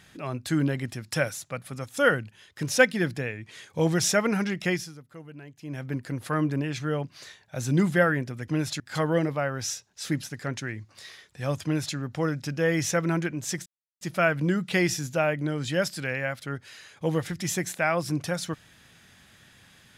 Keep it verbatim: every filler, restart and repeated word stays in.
on two negative tests. But for the third consecutive day, over seven hundred cases of COVID nineteen have been confirmed in Israel as a new variant of the ministry coronavirus sweeps the country. The health ministry reported today seven hundred sixty-five new cases diagnosed yesterday after over fifty-six thousand tests were